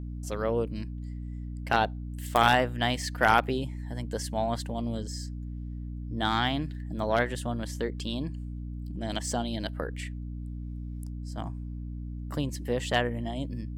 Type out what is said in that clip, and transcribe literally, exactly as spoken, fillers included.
the road and caught five nice crappie. I think the smallest one was nine, and the largest one was thirteen, and then a sunny and a perch. So, cleaned some fish Saturday night, and